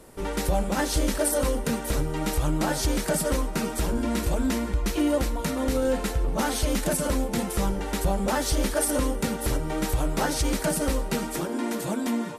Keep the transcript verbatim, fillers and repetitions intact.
Fun mashi kasarupi fun fun mashi kasarupi fun fun iyo mama we mashi kasarupi fun fun mashi kasarupi fun fun mashi kasarupi fun fun